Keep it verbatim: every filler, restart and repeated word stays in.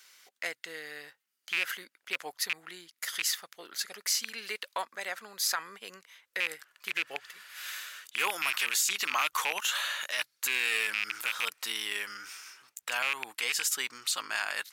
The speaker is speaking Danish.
at øh, de her fly bliver brugt til mulige krigsforbrydelser. Kan du ikke sige lidt om, hvad det er for nogle sammenhænge, øh, de bliver brugt i? Jo, man kan vel sige det meget kort, at øh, hvad hedder det, øh, der er jo Gazastriben, som er et